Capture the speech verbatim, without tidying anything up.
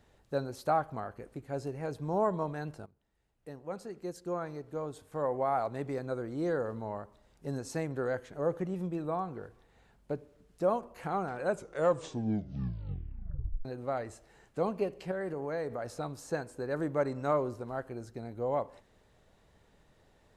than the stock market because it has more momentum. And once it gets going, it goes for a while, maybe another year or more, in the same direction, or it could even be longer. But don't count on it. That's absolutely advice. Don't get carried away by some sense that everybody knows the market is going to go up.